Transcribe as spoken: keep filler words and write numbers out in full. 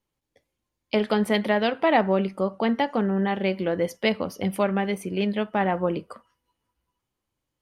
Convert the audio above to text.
El concentrador parabólico cuenta con un arreglo de espejos en forma de cilindro parabólico.